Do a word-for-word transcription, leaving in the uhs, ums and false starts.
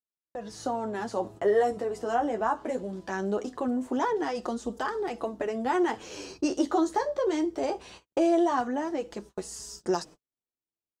personas, o la entrevistadora le va preguntando, y con fulana, y con sutana, y con perengana, y, y constantemente él habla de que pues las